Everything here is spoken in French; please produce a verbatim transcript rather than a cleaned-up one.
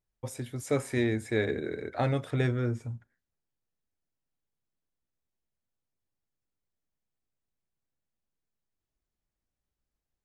Oh, c'est juste ça, c'est c'est un autre level, ça.